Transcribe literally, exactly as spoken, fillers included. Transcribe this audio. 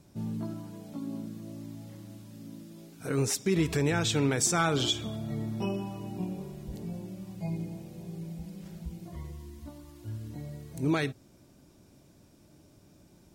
În spirit în ea și un mesaj. Numai